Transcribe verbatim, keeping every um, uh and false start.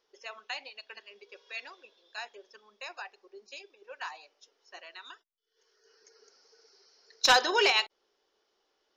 తెలిసే ఉంటాయి. నేను ఇక్కడ రెండు చెప్పాను, మీకు ఇంకా తెలిసి ఉంటే వాటి గురించి మీరు రాయొచ్చు. సరేనమ్మా. చదువు లేక